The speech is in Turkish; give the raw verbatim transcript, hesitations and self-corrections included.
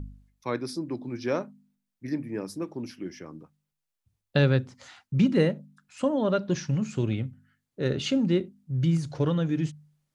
faydasının dokunacağı bilim dünyasında konuşuluyor şu anda. Evet. Bir de son olarak da şunu sorayım. Ee, şimdi biz koronavirüs